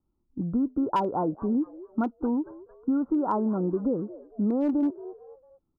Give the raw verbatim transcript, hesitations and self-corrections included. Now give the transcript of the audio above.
DPIIT ಮತ್ತು ಕ್ಯೂಸಿಐನೊಂದಿಗೆ made in